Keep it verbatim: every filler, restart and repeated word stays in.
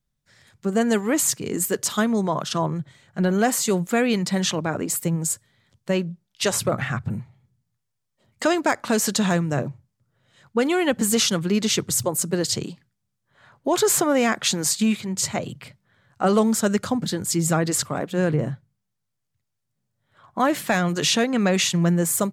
But then the risk is that time will march on, and unless you're very intentional about these things, they just won't happen. Coming back closer to home though, when you're in a position of leadership responsibility, what are some of the actions you can take alongside the competencies I described earlier? I've found that showing emotion when there's something